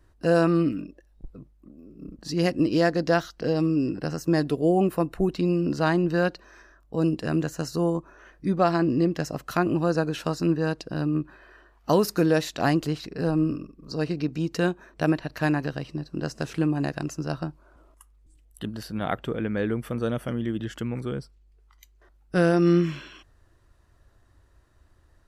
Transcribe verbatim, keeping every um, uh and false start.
Ähm, sie hätten eher gedacht, ähm, dass es mehr Drohung von Putin sein wird und ähm, dass das so Überhand nimmt, dass auf Krankenhäuser geschossen wird. Ähm, ausgelöscht eigentlich ähm, solche Gebiete. Damit hat keiner gerechnet. Und das ist das Schlimme an der ganzen Sache. Gibt es eine aktuelle Meldung von seiner Familie, wie die Stimmung so ist? Ähm...